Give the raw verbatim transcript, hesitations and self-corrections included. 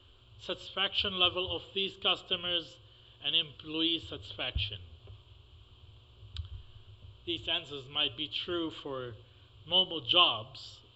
satisfaction level of these customers, and employee satisfaction. These answers might be true for normal jobs,